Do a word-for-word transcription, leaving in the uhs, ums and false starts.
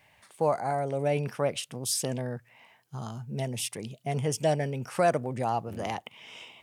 for our Lorain Correctional Center uh, ministry and has done an incredible job of that.